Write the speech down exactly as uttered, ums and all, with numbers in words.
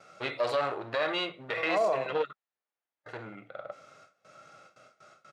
ويبقى ظاهر قدامي بحيث آه. ان هو